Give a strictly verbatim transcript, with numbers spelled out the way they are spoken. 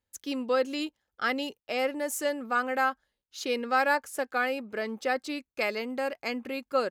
Kimberly आनी एरनसन वांगडा शेनवाराक सकाळीं ब्रंचाची कॅलेंडर एंट्री कर